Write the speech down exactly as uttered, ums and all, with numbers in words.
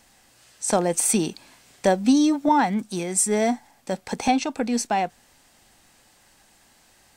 So let's see. The V one is uh, the potential produced by a